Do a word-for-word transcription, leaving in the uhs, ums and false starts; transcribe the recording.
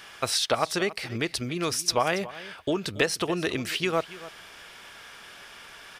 Starteweg mit minus zwei und beste Runde im Vierer.